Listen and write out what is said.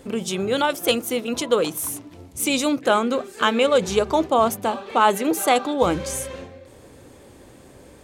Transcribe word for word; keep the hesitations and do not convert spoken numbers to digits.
de mil novecentos e vinte e dois, se juntando à melodia composta quase um século antes.